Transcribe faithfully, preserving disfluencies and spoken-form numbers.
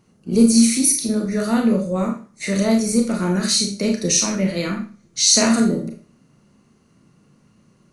L'édifice qu'inaugura le roi fut réalisé par un architecte chambérien, Charles